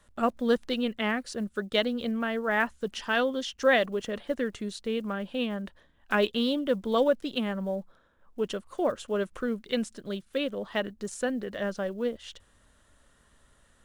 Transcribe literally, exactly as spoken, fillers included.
uplifting an axe and forgetting in my wrath the childish dread which had hitherto stayed my hand, I aimed a blow at the animal, which of course would have proved instantly fatal had it descended as I wished.